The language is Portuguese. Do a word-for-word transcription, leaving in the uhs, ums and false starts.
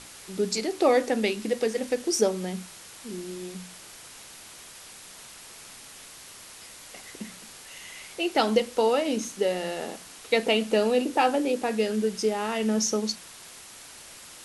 do diretor também, que depois ele foi cuzão, né? E... Então, depois da... Porque até então ele tava ali pagando de, ai, nós somos